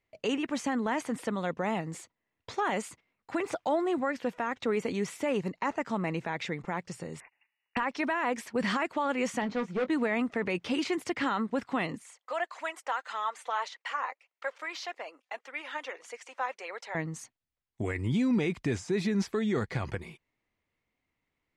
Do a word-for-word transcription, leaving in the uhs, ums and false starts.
eighty percent less than similar brands. Plus, Quince only works with factories that use safe and ethical manufacturing practices. Pack your bags with high-quality essentials you'll be wearing for vacations to come with Quince. Go to quince.com slash pack for free shipping and three sixty-five day returns. When you make decisions for your company,